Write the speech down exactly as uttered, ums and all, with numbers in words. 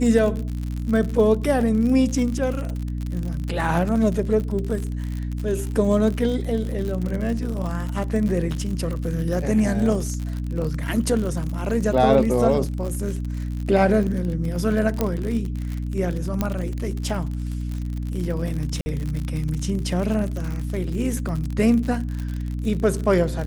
Y yo, ¿me puedo quedar en mi chinchorro? Y yo, claro, no te preocupes. Pues como no que el, el, el hombre me ayudó a atender el chinchorro, pues ya tenían los, los ganchos, los amarres, ya claro, todo listo, todo. Los postes. Claro, el, el mío solo era cogerlo y, y darle su amarradita y chao. Y yo, bueno, chévere, me quedé en mi chinchorra, estaba feliz, contenta. Y pues podía usar